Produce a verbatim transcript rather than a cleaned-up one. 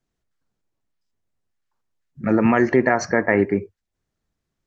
मतलब multitasker type ही।